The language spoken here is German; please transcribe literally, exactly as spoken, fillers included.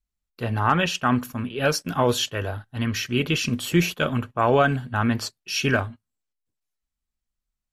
Der Name stammt vom ersten Aussteller, einem schwedischen Züchter und Bauern namens Schiller.